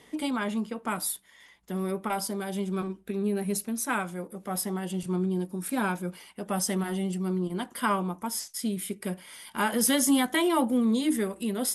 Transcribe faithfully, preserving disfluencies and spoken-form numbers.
a imagem que eu passo. Então, eu passo a imagem de uma menina responsável, eu passo a imagem de uma menina confiável, eu passo a imagem de uma menina calma, pacífica, às vezes em- até em algum nível inocente.